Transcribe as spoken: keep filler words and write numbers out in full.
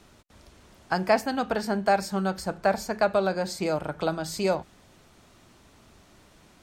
En cas de no presentar-se o no acceptar-se cap al·legació, reclamació